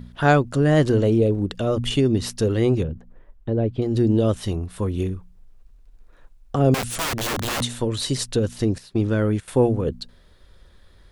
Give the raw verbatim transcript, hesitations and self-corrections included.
How gladly I would help you, Mister Lingard, and I can do nothing for you. I'm afraid your beautiful sister thinks me very forward.